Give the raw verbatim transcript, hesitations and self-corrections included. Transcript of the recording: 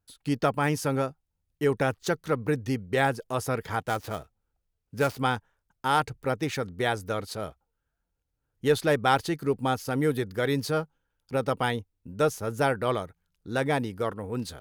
के तपाईँसँग एउटा चक्रवृद्धि ब्याज असर खाता छ जसमा आठ प्रतिशत ब्याज दर छ? यसलाई वार्षिक रूपमा संयोजित गरिन्छ र तपाईँ दस हजार डलर लगानी गर्नुहुन्छ।